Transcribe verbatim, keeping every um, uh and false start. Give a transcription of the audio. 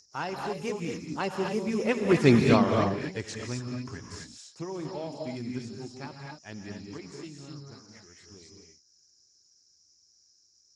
I forgive you. I forgive you everything, Zara, exclaimed the prince, throwing off the invisible cap and embracing her.